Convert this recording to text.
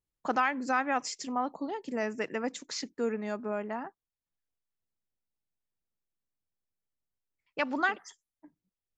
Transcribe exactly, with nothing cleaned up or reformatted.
O kadar güzel bir atıştırmalık oluyor ki lezzetli ve çok şık görünüyor böyle. Ya bunlar